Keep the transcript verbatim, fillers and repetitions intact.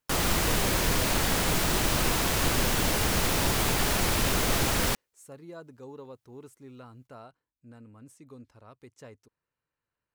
ಸರ್ಯಾದ್ ಗೌರವ ತೋರ್ಸ್ಲಿಲ್ಲ ಅಂತ ನನ್ ಮನ್ಸಿಗೊಂಥರ ಪೆಚ್ಚಾಯ್ತು.